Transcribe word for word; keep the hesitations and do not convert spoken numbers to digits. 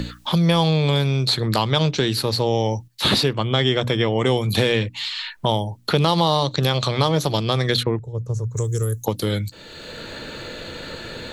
한 명은 지금 남양주에 있어서 사실 만나기가 되게 어려운데, 어, 그나마 그냥 강남에서 만나는 게 좋을 것 같아서 그러기로 했거든.